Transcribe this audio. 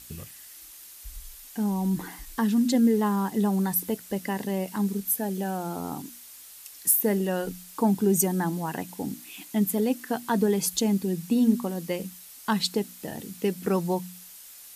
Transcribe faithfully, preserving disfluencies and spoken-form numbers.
Um, ajungem la, la un aspect pe care am vrut să-l, să-l concluzionăm oarecum. Înțeleg că adolescentul, dincolo de așteptări, de provocări,